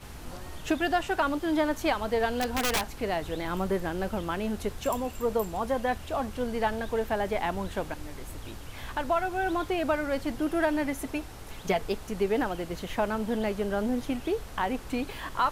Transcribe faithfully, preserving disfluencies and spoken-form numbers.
সুপ্রিয় দর্শক, আমন্ত্রণ জানাচ্ছি আমাদের রান্নাঘরের আজকের আয়োজনে। আমাদের রান্নাঘর মানে হচ্ছে চমকপ্রদ, মজাদার, চটজলদি রান্না করে ফেলা যায় এমন সব রান্নার রেসিপি। আর বরাবরের মতো এবারও রয়েছে দুটো রান্নার রেসিপি, যার একটি দেবেন আমাদের দেশের স্বনামধন্য একজন রন্ধনশিল্পী, আরেকটি